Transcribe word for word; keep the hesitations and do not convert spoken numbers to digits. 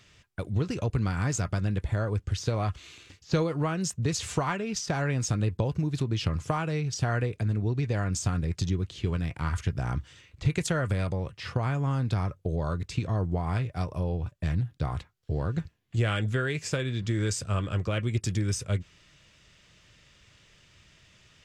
really opened my eyes up. And then to pair it with Priscilla. So it runs this Friday, Saturday, and Sunday. Both movies will be shown Friday, Saturday, and then we'll be there on Sunday to do a Q and A after them. Tickets are available, trylon dot org, T R Y L O N dot org. Yeah, I'm very excited to do this. Um, I'm glad we get to do this again.